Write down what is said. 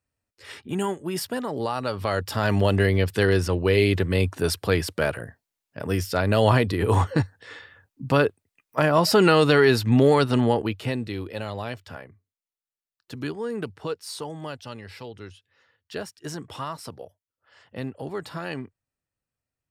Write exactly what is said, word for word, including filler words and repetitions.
You know, we spend a lot of our time wondering if there is a way to make this place better. At least I know I do. But I also know there is more than what we can do in our lifetime. To be willing to put so much on your shoulders just isn't possible. And over time,